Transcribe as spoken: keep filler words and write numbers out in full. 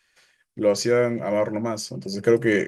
lo hacían amarlo más. Entonces creo que